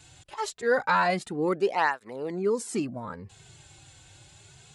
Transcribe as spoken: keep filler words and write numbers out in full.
Cast your eyes toward the avenue and you'll see one.